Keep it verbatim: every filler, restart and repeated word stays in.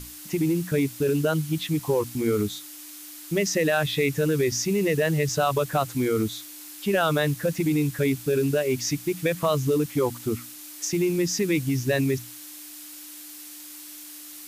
Tibi'nin kayıplarından hiç mi korkmuyoruz? Mesela şeytanı ve sini neden hesaba katmıyoruz? Kiramen katibinin kayıtlarında eksiklik ve fazlalık yoktur. Silinmesi ve gizlenmesi